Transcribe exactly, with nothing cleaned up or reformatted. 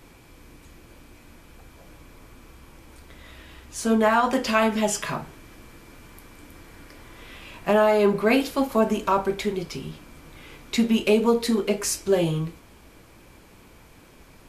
So now the time has come, and I am grateful for the opportunity to be able to explain